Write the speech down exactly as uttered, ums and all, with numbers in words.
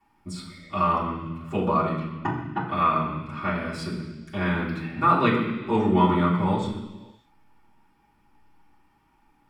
It's, um, full-bodied, um, high acid, and not, like, overwhelming alcohols.